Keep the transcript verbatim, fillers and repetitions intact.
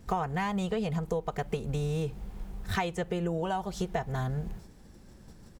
ก่อนหน้านี้ก็เห็นทำตัวปกติดีใครจะไปรู้แล้วเขาคิดแบบนั้น